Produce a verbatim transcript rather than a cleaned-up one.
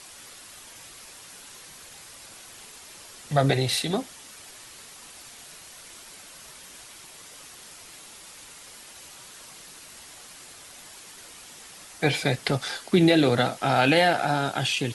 Va benissimo. Perfetto. Quindi allora, ah, lei ha, ha scelto